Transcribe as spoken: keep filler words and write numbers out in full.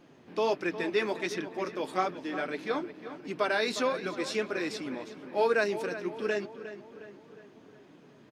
Todos pretendemos que es el puerto hub de la región y para eso lo que siempre decimos, obras de infraestructura en